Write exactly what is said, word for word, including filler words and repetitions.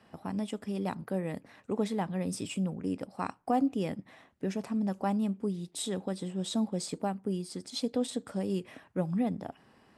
的话，那就可以两个人，如果是两个人一起去努力的话，观点，比如说他们的观念不一致，或者说生活习惯不一致，这些都是可以容忍的。